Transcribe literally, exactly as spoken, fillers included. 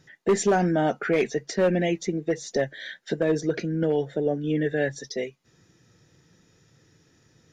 This landmark creates a terminating vista for those looking north along University.